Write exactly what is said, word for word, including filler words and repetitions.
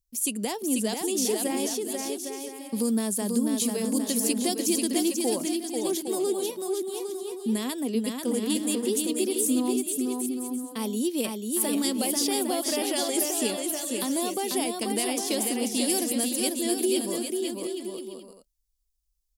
Всегда внезапно исчезает. Луна задумчивая, будто всегда где-то далеко. Может, на Луне? Нана любит колыбельные песни перед сном. Оливия самая большая воображала из всех. Она обожает, когда расчесывает ее разноцветную гриву.